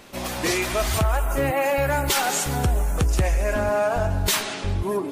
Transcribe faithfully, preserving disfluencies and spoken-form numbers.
बेवफा तेरा मासूम चेहरा